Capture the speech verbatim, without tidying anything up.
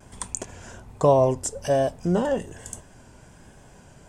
called uh, no.